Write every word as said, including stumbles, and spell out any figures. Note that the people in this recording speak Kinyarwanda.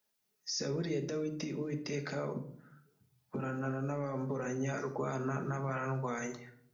Zaburi ya Dawidi. Uwiteka urantabara, bamburanya, rwana n'abandwanya.